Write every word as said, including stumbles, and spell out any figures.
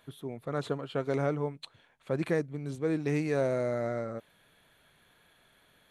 رسوم، فانا شم- شغلها لهم. فدي كانت بالنسبه لي اللي هي